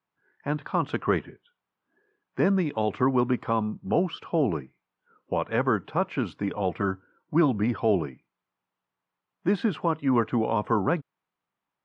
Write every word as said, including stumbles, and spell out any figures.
and consecrate it. Then the altar will become most holy. Whatever touches the altar will be holy. This is what you are to offer regularly.